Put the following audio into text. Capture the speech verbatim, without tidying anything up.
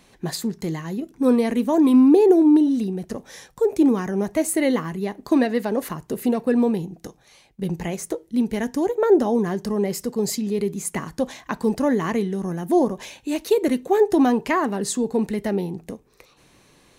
Ma sul telaio non ne arrivò nemmeno un millimetro. Continuarono a tessere l'aria come avevano fatto fino a quel momento. Ben presto l'imperatore mandò un altro onesto consigliere di Stato a controllare il loro lavoro e a chiedere quanto mancava al suo completamento.